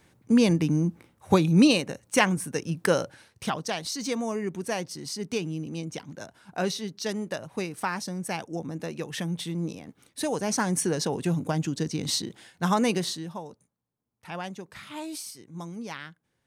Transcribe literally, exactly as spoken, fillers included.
面临毁灭的这样子的一个挑战。世界末日不再只是电影里面讲的，而是真的会发生在我们的有生之年。所以我在上一次的时候我就很关注这件事，然后那个时候台湾就开始萌芽